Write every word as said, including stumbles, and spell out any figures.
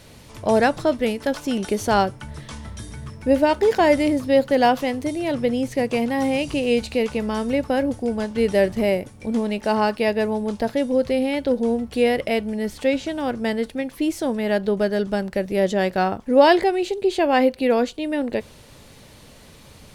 और अब खबरें तफसील के साथ। वफाकी कायदे हिज़्ब इख्तिलाफ एंथनी अल्बनीज़ का कहना है कि एज केयर के मामले पर हुकूमत बेदर्द है। उन्होंने कहा कि अगर वो मुंतखब होते हैं तो होम केयर एडमिनिस्ट्रेशन और मैनेजमेंट फीसों में रद्दोबदल बंद कर दिया जाएगा। रॉयल कमीशन की शवाहिद की रोशनी में उनका